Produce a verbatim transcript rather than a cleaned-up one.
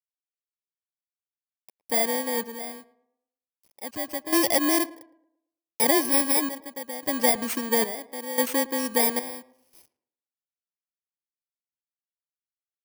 Punjabi singer है।